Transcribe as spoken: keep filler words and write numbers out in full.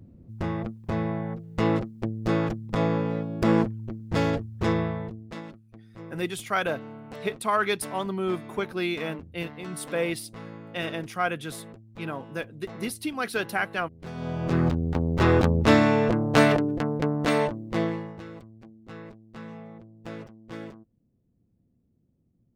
And they just try to hit targets on the move quickly and in, in space and, and try to just, you know, th- th- this team likes to attack down.